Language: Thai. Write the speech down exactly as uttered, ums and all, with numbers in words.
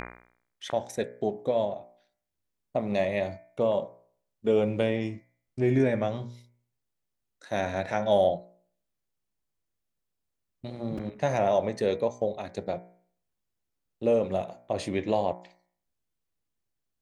ช็อกเสร็จปุ๊บก็ทำไงอ่ะก็เดินไปเรื่อยๆมั้งหาทางออกอืมถ้าหาทางออกไม่เจอก็คงอาจจะแบบเริ่มละเอาชีวิตรอด